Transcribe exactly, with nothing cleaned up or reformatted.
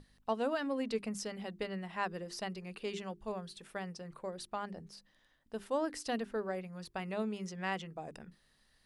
Although Emily Dickinson had been in the habit of sending occasional poems to friends and correspondents, the full extent of her writing was by no means imagined by them.